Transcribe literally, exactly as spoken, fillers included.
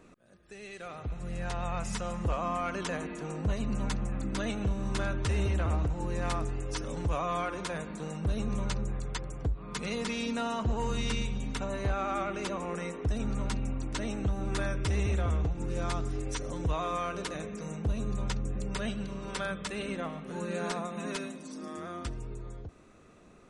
तेरा होया संभाल ले तू मैनू मैनू मैं तेरा होया संभाल ले तू मैनू मेरी ना होई ख्याल आने तैनू तैनू मैं तेरा होया संभाल ले तू मैनू मैनू मैं तेरा होया।